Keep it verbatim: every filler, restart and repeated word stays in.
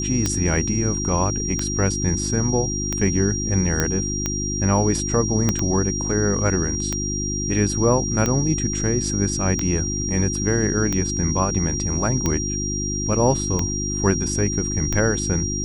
G is the idea of God expressed in symbol, figure, and narrative, and always struggling toward a clearer utterance. It is well not only to trace this idea in its very earliest embodiment in language, but also, for the sake of comparison,